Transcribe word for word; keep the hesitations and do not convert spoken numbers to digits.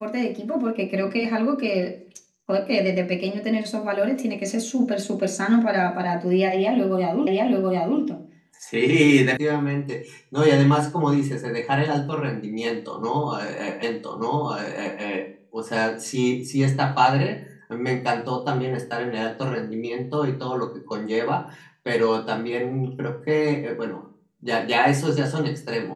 deporte de equipo porque creo que es algo que, joder, que desde pequeño tener esos valores tiene que ser súper, súper sano para, para tu día a día luego de adulto, día, luego de adulto. Sí, definitivamente. No, y además, como dices, de dejar el alto rendimiento, ¿no? Eh, eh, ¿no? Eh, eh, o sea, sí, sí está padre. A mí me encantó también estar en el alto rendimiento y todo lo que conlleva, pero también creo que, eh, bueno, ya, ya esos ya son extremos.